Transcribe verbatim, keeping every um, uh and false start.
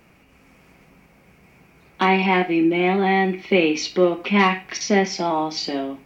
I have email and Facebook access also.